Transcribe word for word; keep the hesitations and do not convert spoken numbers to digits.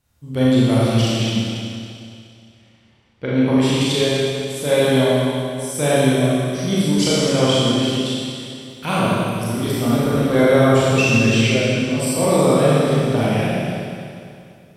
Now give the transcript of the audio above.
będzie bardziej szczęśliwy. Pewnie pomyślicie, serio, serio, już nic głupszego nie dało się wymyślić. Ale z drugiej strony pewnie pojawia się też myśl, że no skoro zadaję takie pytanie,